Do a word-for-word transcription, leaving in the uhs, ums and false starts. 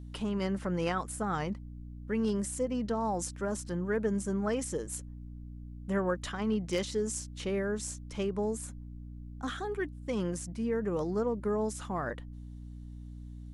came in from the outside, bringing city dolls dressed in ribbons and laces. There were tiny dishes, chairs, tables, a hundred things dear to a little girl's heart.